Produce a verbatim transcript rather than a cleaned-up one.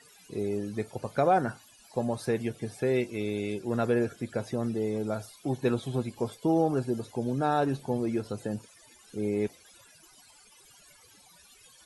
eh, de Copacabana. Como ser, yo que sé, eh, una breve explicación de, las, de los usos y costumbres de los comunarios, cómo ellos hacen eh,